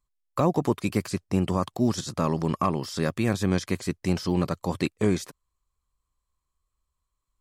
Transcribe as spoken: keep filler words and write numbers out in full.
Kaukoputki keksittiin tuhatkuusisataaluvun alussa ja pian se myös keksittiin suunnata kohti öistä.